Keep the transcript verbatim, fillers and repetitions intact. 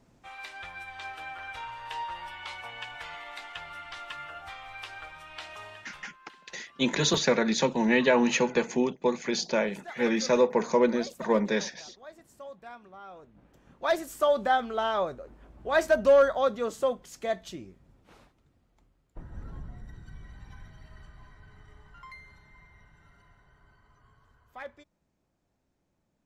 Incluso se realizó con ella un show de fútbol freestyle, realizado por jóvenes ruandeses. Why is it so damn loud? Why is it so damn loud? Why is the door audio so sketchy? Five